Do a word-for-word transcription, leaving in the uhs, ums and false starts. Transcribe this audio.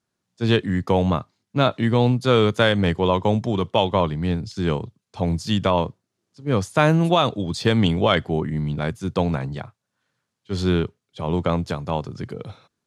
这些渔工嘛。那渔工这在美国劳工部的报告里面是有统计到，这边有三万五千名外国渔民来自东南亚，就是小鹿刚讲到的这个